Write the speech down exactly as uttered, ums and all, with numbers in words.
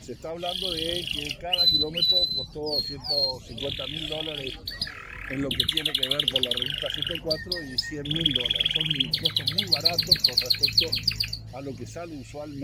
Se está hablando de que cada kilómetro costó ciento cincuenta mil dólares en lo que tiene que ver por la revista ciento cuatro y cien mil dólares. Son costos muy baratos con respecto a lo que sale usualmente.